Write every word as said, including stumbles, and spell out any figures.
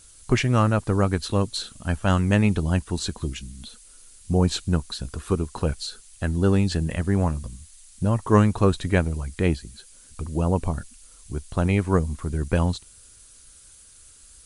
Pushing on up the rugged slopes, I found many delightful seclusions, moist nooks at the foot of cliffs, and lilies in every one of them, not growing close together like daisies, but well apart, with plenty of room for their bells